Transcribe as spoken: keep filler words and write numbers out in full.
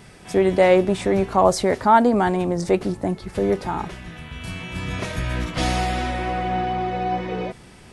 Through today, be sure you call us here at Condie. My name is Vicki. Thank you for your time.